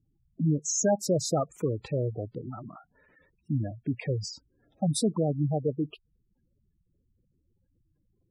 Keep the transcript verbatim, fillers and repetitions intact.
And it sets us up for a terrible dilemma, you know, because I'm so glad you have every